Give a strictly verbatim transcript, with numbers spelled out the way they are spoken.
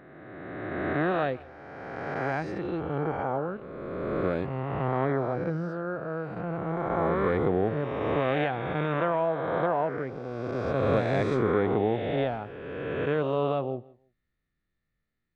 Like, Howard. Right. All your ones are breakable. Well, yeah, I mean, they're all, they're all breakable. Uh, extra breakable. Yeah. They're low level